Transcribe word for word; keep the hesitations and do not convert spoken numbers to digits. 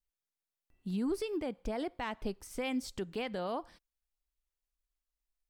Using their telepathic sense together,